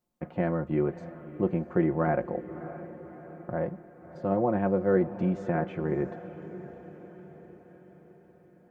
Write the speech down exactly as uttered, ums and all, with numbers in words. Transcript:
my camera view, it's looking pretty radical, right? So I want to have a very desaturated